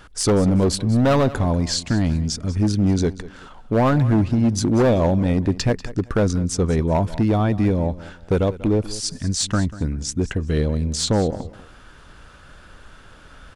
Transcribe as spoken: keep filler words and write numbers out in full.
So in the most melancholy strains of his music, one who heeds well may detect the presence of a lofty ideal that uplifts and strengthens the travailing soul.